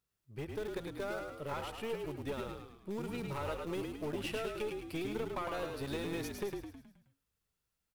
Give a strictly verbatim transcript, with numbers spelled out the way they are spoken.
भितरकनिका राष्ट्रीय उद्यान पूर्वी भारत में ओडिशा के केंद्रपाड़ा जिले में स्थित